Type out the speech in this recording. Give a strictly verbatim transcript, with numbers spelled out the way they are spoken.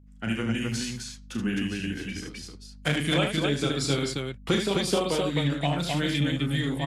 and even links to review these episodes. And if you like today's episode, please help us out by leaving your honest rating and review